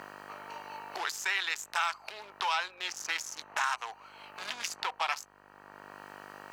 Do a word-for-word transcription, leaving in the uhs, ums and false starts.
Pues él está junto al necesitado, listo para